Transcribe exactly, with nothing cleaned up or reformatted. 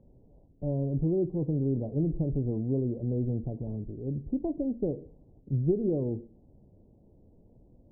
And it's a really cool thing to read about. Image sensors are really amazing technology. And people think that video